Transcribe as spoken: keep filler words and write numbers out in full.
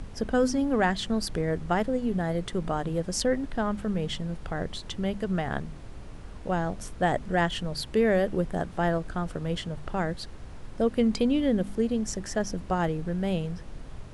Supposing a rational spirit vitally united to a body of a certain conformation of parts to make a man, whilst that rational spirit with that vital conformation of parts, though continued in a fleeting successive body, remains,